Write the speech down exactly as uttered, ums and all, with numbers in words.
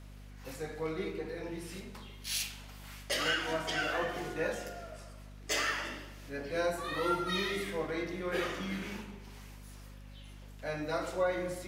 as a colleague at M D C, when I was in the outreach desk, that there's road news for radio and T V, and that's why you see